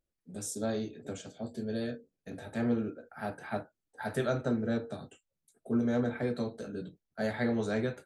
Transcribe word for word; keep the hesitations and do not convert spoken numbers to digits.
بس بقى ايه، انت مش هتحط مراية، انت هتعمل هت... هت... هتبقى انت المراية بتاعته. كل ما يعمل حاجة تقعد تقلده، اي حاجة مزعجة